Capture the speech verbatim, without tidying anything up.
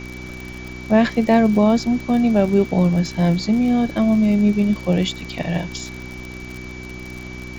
وقتی در رو باز میکنی و بوی قرمه سبزی میاد، اما میای میبینی خورشت کرفس.